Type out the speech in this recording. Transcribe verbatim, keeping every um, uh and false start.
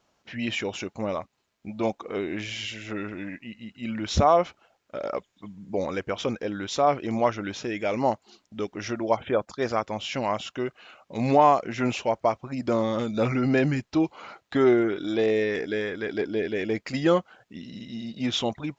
appuyer sur ce point-là. Donc, euh, je, je- ils, ils le savent. euh, bon, les personnes, elles le savent et moi, je le sais également. Donc, je dois faire très attention à ce que moi, je ne sois pas pris dans, dans le même étau que les, les, les, les, les- les- les clients. Ils, ils sont pris